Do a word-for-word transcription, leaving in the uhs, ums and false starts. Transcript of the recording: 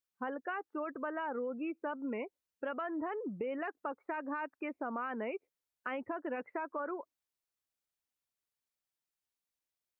हल्का चोट वाला रोगी सब में प्रबंधन बेलक पक्षाघात के समान अछि। आँखिक रक्षा करू